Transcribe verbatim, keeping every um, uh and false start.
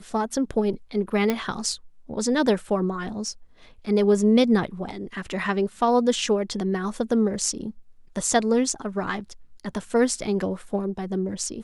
Flotsam Point and Granite House was another four miles, and it was midnight when, after having followed the shore to the mouth of the Mersey, the settlers arrived at the first angle formed by the Mersey.